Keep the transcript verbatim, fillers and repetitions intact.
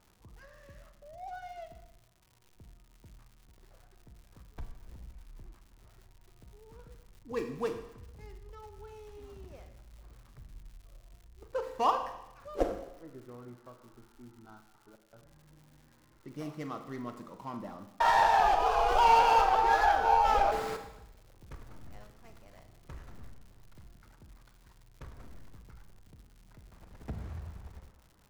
Wait, wait. There's no way. What the fuck? I think it's only fucking Prestige Master. The game came out three months ago. Calm down. I don't quite get it.